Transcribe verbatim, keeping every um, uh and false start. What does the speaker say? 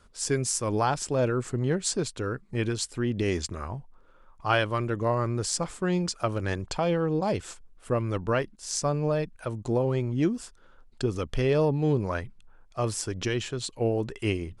Since the last letter from your sister, it is three days now, I have undergone the sufferings of an entire life, from the bright sunlight of glowing youth to the pale moonlight of sagacious old age.